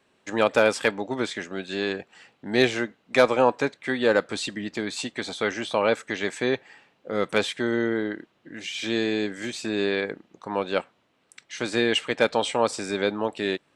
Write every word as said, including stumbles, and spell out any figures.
je m'y intéresserai beaucoup parce que je me dis, mais je garderai en tête qu'il y a la possibilité aussi que ça soit juste un rêve que j'ai fait euh, parce que j'ai vu ces, comment dire, je faisais, je prêtais attention à ces événements qui